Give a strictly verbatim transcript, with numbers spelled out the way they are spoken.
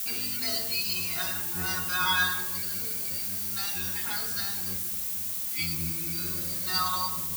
الذي أذهب عنا الحزن إن ربنا